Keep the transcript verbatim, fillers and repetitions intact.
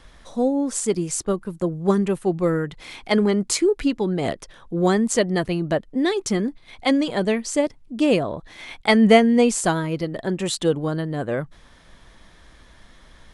whole city spoke of the wonderful bird, and when two people met, one said nothing but Knighton, and the other said Gale, and then they sighed and understood one another.